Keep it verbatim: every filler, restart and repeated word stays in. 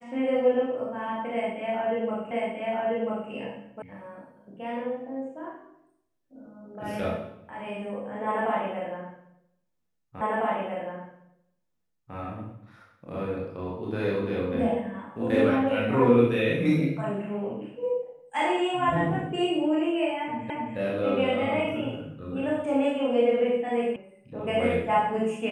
में जब वो लोग वहाँ पे रहते हैं और जो मक्खी रहते हैं और जो मक्खियाँ, अ, क्या नाम था उसका, अ, बड़े, किसका? अरे जो नाना पाटेकर का, हाँ नाना पाटेकर का, हाँ, और और उदय उदय उदय उदय, हाँ उदय भाई उन्होंने हाँ, कंट्रोल उदय। कंट्रोल। अरे ये वाला तो सीन भूल ही गए यार। जो डायलॉग कहते हैं ना कि ये लोग चले क्यों गए जब रिश्ता देख, तो कहते हैं वही, जा पूछ के